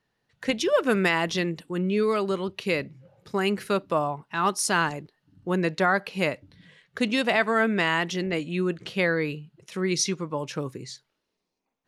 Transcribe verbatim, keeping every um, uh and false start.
Could you have imagined when you were a little kid playing football outside when the dark hit? Could you have ever imagined that you would carry three Super Bowl trophies?